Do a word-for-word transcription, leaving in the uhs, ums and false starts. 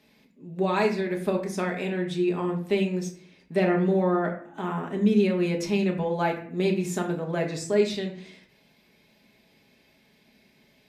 wiser to focus our energy on things that are more uh, immediately attainable, like maybe some of the legislation